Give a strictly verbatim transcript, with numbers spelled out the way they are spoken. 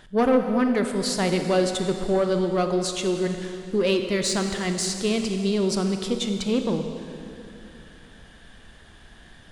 What a wonderful sight it was to the poor little Ruggles children who ate their sometimes scanty meals on the kitchen table.